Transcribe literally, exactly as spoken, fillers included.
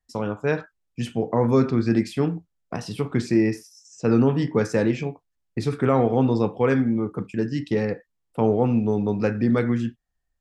sans rien faire, juste pour un vote aux élections, bah, c'est sûr que c'est, ça donne envie, quoi, c'est alléchant. Et sauf que là, on rentre dans un problème, euh, comme tu l'as dit, qui est, enfin, on rentre dans, dans de la démagogie.